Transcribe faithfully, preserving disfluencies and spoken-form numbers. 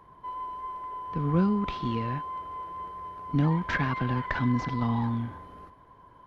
The road here, no traveler comes along.